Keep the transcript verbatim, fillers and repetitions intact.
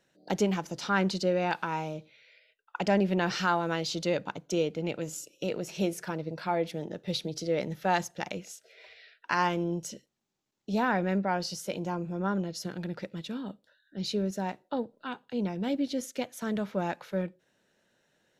I didn't have the time to do it. I I don't even know how I managed to do it, but I did. And it was it was his kind of encouragement that pushed me to do it in the first place. And yeah, I remember I was just sitting down with my mum and I just went, I'm going to quit my job. And she was like, oh, uh, you know, maybe just get signed off work for